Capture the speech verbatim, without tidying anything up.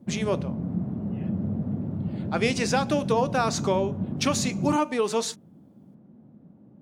životom. A viete, za touto otázkou, čo si urobil so svojím